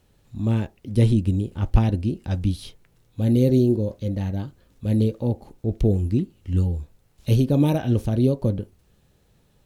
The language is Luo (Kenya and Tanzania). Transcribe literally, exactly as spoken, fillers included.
ma jahigni apar gi abich mane ringo e ndara mane ok opong' gi lowo. E higa mar aluf ariyo kod